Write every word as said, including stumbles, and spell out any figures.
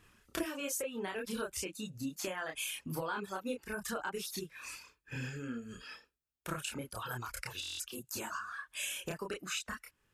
Právě se jí narodilo třetí dítě, ale volám hlavně proto, abych ti... Hmm, proč mi tohle matka vždycky dělá? Jakoby už tak